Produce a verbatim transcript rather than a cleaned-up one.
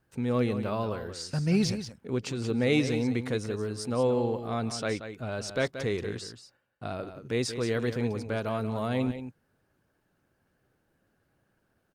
million dollars. Amazing. Which is amazing because there was no on-site uh, spectators. Uh, basically, everything was bet online.